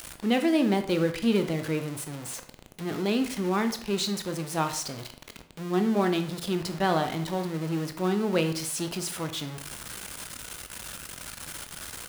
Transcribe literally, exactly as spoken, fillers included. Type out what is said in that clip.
Whenever they met, they repeated their grievances, and at length Warren's patience was exhausted, and one morning he came to Bella and told her that he was going away to seek his fortune.